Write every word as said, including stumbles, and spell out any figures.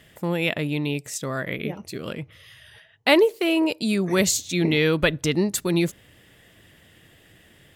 Definitely a unique story, yeah. Julie. Anything you wished you knew but didn't when you